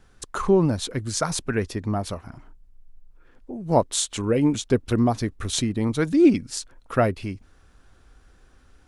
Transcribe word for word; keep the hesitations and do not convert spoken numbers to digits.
Coolness exasperated Mazarin. "What strange diplomatic proceedings are these?" cried he.